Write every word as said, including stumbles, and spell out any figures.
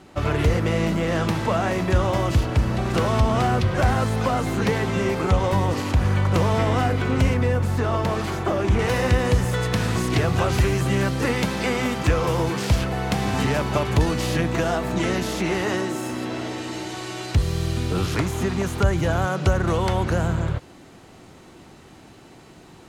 Временем поймешь, кто отдаст последний грош, кто отнимет все, что есть, с кем по жизни ты идешь, где попутчиков не счесть. Жизнь тернистая дорога,